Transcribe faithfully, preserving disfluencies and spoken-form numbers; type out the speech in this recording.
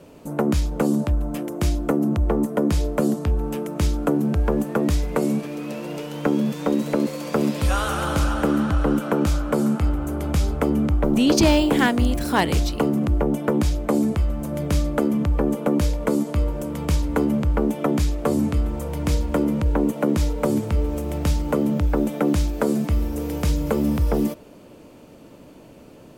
دیجی حمید خارجی.